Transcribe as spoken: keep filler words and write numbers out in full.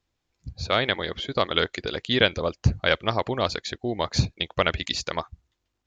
See aine mõjub südamelöökidele kiirendavalt, ajab naha punaseks ja kuumaks ning paneb higistama.